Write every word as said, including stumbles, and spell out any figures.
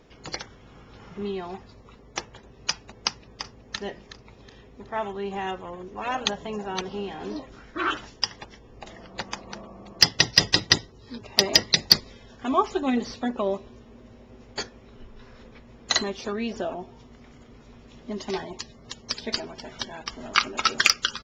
meal that you probably have a lot of the things on hand. Okay. I'm also going to sprinkle my chorizo into my chicken, which I forgot what I was going to do.